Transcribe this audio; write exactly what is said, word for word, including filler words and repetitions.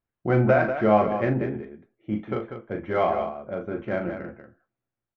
When that job ended, he took a job as a janitor.